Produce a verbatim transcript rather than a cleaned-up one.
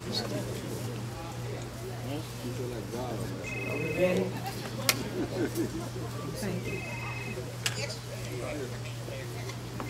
Muito legal. Thank you.